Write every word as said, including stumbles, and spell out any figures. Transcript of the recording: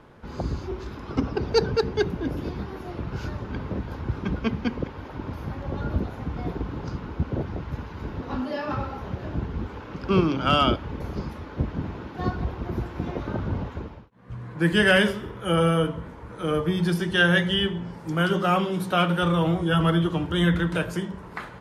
हम्म हाँ देखिए गाइस, अभी जैसे क्या है कि मैं जो काम स्टार्ट कर रहा हूँ या हमारी जो कंपनी है ट्रिप टैक्सी,